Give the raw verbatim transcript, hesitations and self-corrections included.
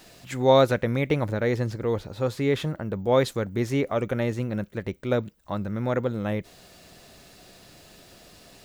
which was at a meeting of the Rise and Growers Association, and the boys were busy organizing an athletic club on the memorable night.